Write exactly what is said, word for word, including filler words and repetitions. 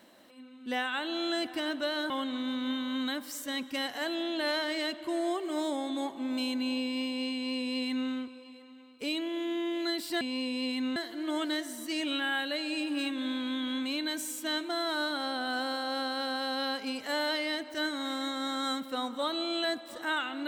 لعلك باع نفسك ألا يكونوا مؤمنين إن شئنا ننزل عليهم من السماء آية فظلت أعناقهم